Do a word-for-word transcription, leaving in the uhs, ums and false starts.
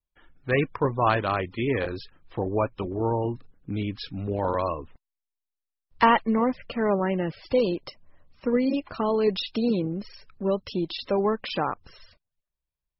They provide ideas for what the world needs more of. At North Carolina State, three college deans will teach the workshops.